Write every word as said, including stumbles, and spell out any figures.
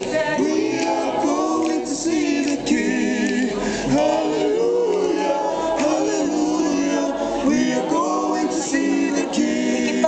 We are going to see the King. Hallelujah, hallelujah. We are going to see the King.